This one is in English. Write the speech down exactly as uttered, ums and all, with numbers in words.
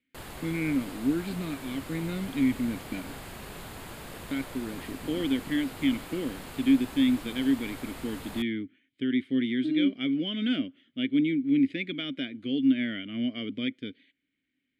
No, no, no, we're just not offering them anything that's better. That's the real truth. Or their parents can't afford to do the things that everybody could afford to do thirty, forty years mm-hmm. ago. I want to know, like when you when you think about that golden era, and I, I would like to